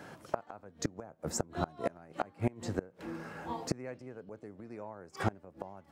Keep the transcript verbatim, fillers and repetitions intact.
of a duet of some kind, and I, I came to the to the idea that what they really are is kind of a vaudeville.